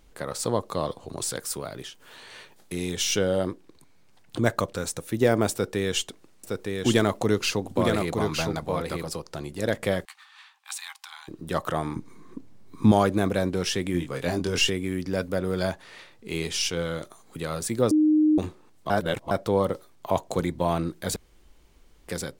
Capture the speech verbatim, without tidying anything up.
akár a szavakkal, homoszexuális. És uh, megkapta ezt a figyelmeztetést, ugyanakkor ők sok balhéban benne voltak az ottani gyerekek, ezért gyakran majdnem rendőrségi ügy, vagy rendőrségi ügy lett belőle, és uh, ugye az igaz, a moderátor akkoriban ez kezett